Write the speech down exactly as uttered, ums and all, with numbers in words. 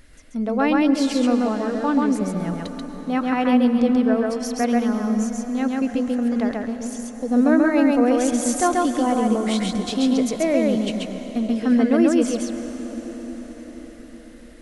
and a winding stream of water wanders in and out, now hiding in dim rows of spreading elms, now creeping from the darkness, with a murmuring voice and stealthy gliding motion to change its very nature, and become the noisiest